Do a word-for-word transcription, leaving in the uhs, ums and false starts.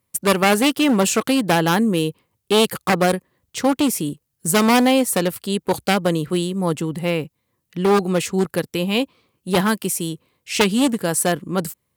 اس دروازے کے مشرقی دالان میں ایک قبر چھوٹی سی زمانہ سلف کی پختہ بنی ہوئی موجود ہے لوگ مشہور کرتے ہیں یہاں کسی شہید کا سر مدفون